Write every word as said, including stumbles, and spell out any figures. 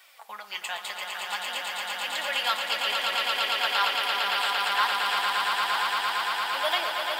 கூடும் என்ற அச்சத்திற்கு மத்தியில் இன்று வெளியாகிய